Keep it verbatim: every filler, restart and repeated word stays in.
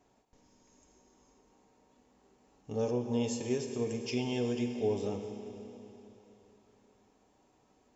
народные средства лечения варикоза